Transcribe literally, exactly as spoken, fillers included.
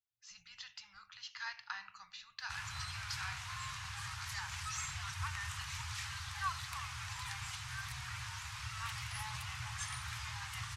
Sie bietet die Möglichkeit, einen Computer als digitalen